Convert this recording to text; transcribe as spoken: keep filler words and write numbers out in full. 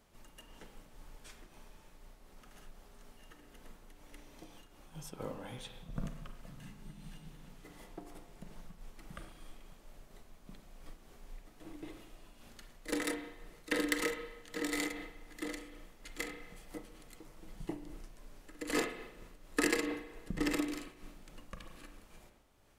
That's about right.